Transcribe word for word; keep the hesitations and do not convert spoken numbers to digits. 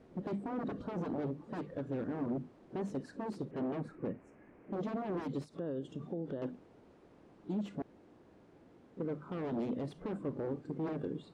If they find a pleasantly clique of their own, less exclusive than most cliques, and generally disposed to hold out each one of a colony as preferable to the others.